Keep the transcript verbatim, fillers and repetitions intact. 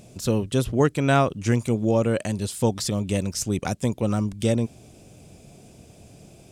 So just working out, drinking water, and just focusing on getting sleep. I think when I'm getting